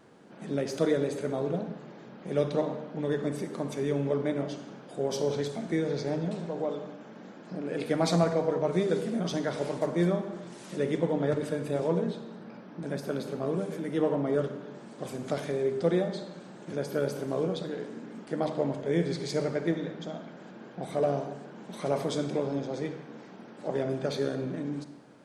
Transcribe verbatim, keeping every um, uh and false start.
en la historia de Extremadura. El otro, uno que concedió un gol menos, jugó solo seis partidos ese año, lo cual el que más ha marcado por partido, el que menos ha encajado por partido, el equipo con mayor diferencia de goles de la historia de Extremadura, el equipo con mayor porcentaje de victorias de la historia de Extremadura. O sea, que, ¿qué más podemos pedir? Si es que es irrepetible. O sea, ojalá, ojalá fuesen todos los años así. Obviamente ha sido en, en